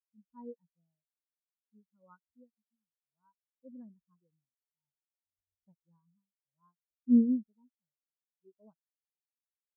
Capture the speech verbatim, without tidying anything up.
คนไข้อาจจะมีภาวะเครียดนิดหน่อยแต่ว่าไม่เป็นไรนะคะเดี๋ยวหมอจะจัดยาให้แต่ว่าทีนี้เนี่ยจะต้องขอดูประวัติ